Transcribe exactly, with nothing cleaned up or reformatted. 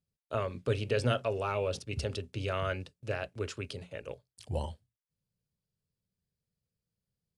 Um, but he does not allow us to be tempted beyond that which we can handle. Wow.